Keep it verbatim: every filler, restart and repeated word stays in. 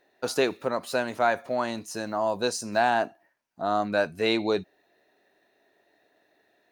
State putting up seventy-five points and all this and that, um, that they would